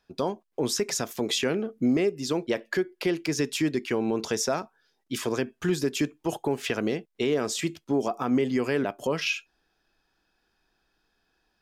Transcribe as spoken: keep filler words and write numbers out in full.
temps. On sait que ça fonctionne, mais disons qu'il n'y a que quelques études qui ont montré ça. Il faudrait plus d'études pour confirmer et ensuite pour améliorer l'approche.